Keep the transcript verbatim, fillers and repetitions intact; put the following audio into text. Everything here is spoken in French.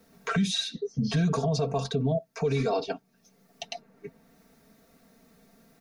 plus deux grands appartements pour les gardiens.